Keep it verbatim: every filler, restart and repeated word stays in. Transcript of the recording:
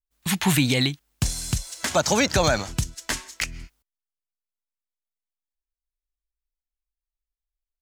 Vous pouvez y aller. Pas trop vite quand même.